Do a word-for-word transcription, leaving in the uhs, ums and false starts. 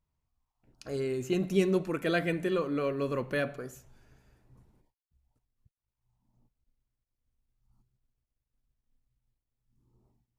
Eh, sí entiendo por qué la gente lo, lo, lo dropea, pues.